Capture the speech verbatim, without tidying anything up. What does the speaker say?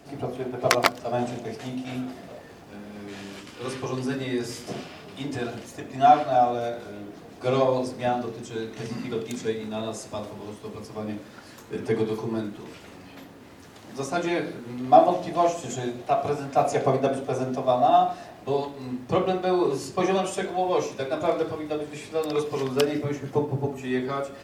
Pracuje Departamencie Techniki. Rozporządzenie jest interdyscyplinarne, ale gro zmian dotyczy techniki lotniczej i na nas spadło po prostu opracowanie tego dokumentu. W zasadzie mam wątpliwości, czy ta prezentacja powinna być prezentowana, bo problem był z poziomem szczegółowości. Tak naprawdę powinno być wyświetlone rozporządzenie i powinniśmy po, po punkcie jechać.